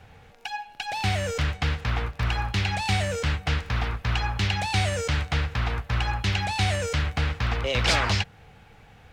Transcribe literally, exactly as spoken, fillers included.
Here it comes.